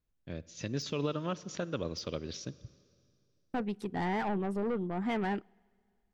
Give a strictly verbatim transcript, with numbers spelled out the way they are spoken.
Evet, senin soruların varsa sen de bana sorabilirsin. Tabii ki de olmaz olur mu? Hemen